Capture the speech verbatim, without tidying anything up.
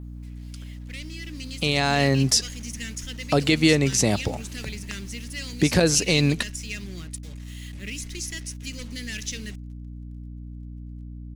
And I'll give you an example. Because in